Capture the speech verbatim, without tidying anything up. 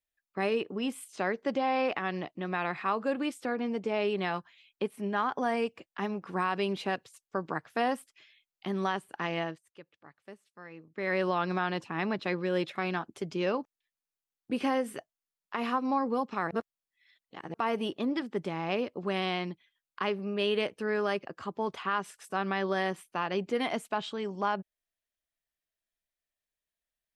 right? We start the day, and no matter how good we start in the day, you know, it's not like I'm grabbing chips for breakfast unless I have skipped breakfast for a very long amount of time, which I really try not to do because I have more willpower. By the end of the day, when I've made it through like a couple tasks on my list that I didn't especially love,